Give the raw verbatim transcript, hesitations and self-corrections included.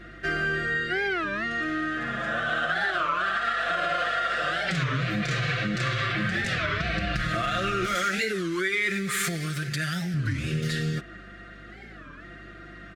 I learned it waiting for the downbeat.